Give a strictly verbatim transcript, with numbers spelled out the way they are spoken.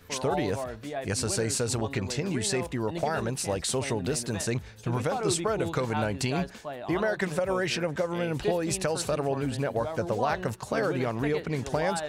thirtieth. The S S A says it will continue safety requirements like social distancing to prevent the spread of COVID nineteen. The American Federation of Government Employees tells Federal News Network that the lack of clarity on reopening plans